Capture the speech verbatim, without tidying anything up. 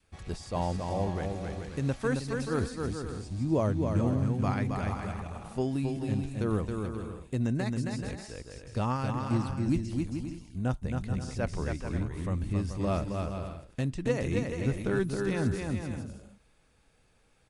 The psalm already. In the first verse, you are known by God fully and thoroughly. In the next six, God is with you. Nothing can separate you from His love. And today, the third stanza.